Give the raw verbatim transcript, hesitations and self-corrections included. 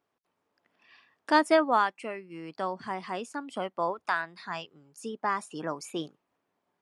家姐話聚魚道係喺深水埗但係唔知巴士路線